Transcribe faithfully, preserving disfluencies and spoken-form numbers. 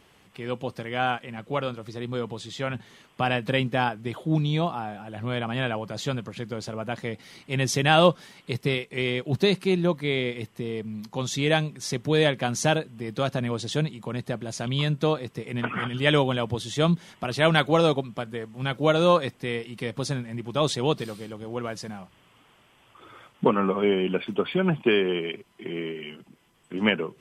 quedó postergada en acuerdo entre oficialismo y oposición para el treinta de junio a, a las nueve de la mañana la votación del proyecto de salvataje en el Senado. Este, eh, ¿Ustedes qué es lo que este, consideran se puede alcanzar de toda esta negociación y con este aplazamiento este, en, el, en el diálogo con la oposición para llegar a un acuerdo, un acuerdo este, y que después en, en diputados se vote lo que, lo que vuelva al Senado? Bueno, lo, eh, la situación, este, eh, primero,